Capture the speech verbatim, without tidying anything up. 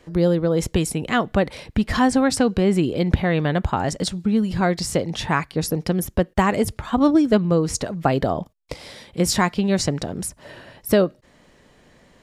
really, really spacing out. But because we're so busy in perimenopause, it's really hard to sit and track your symptoms, but that is probably the most vital, is tracking your symptoms. So